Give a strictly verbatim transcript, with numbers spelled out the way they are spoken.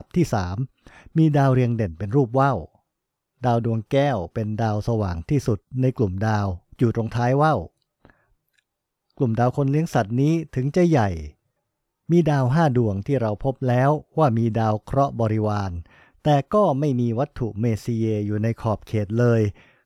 ที่สามมีดาวเรียงเด่นเป็นรูปว่าวดาวดวงแก้วเป็นดาวสว่างที่สุดในกลุ่มดาวอยู่ตรงท้ายว่าวกลุ่มดาวคนเลี้ยงสัตว์นี้ถึงจะใหญ่มีดาวห้าดวงที่เราพบแล้วว่ามีดาวเคราะห์บริวารแต่ก็ไม่มีวัตถุเมสซีเยอยู่ในขอบเขตเลย